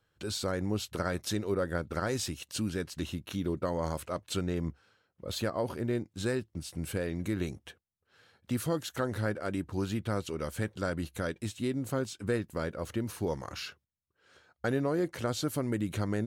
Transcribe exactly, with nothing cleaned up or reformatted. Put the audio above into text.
es sein muss, dreizehn oder gar dreißig zusätzliche Kilo dauerhaft abzunehmen, was ja auch in den seltensten Fällen gelingt. Die Volkskrankheit Adipositas oder Fettleibigkeit ist jedenfalls weltweit auf dem Vormarsch. Eine neue Klasse von Medikamenten